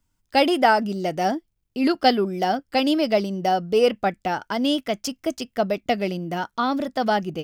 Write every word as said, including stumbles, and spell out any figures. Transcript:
ಕಡಿದಾಗಿಲ್ಲದ, ಇಳುಕಲುಳ್ಳ ಕಣಿವೆಗಳಿಂದ ಬೇರ್ಪಟ್ಟ ಅನೇಕ ಚಿಕ್ಕ ಚಿಕ್ಕ ಬೆಟ್ಟಗಳಿಂದ ಆವೃತವಾಗಿದೆ.